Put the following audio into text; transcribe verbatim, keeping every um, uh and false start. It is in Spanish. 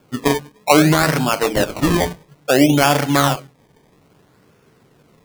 o un arma de energía o un arma